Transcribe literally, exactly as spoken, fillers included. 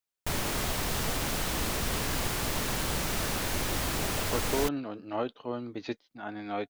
Protonen und Neutronen besitzen eine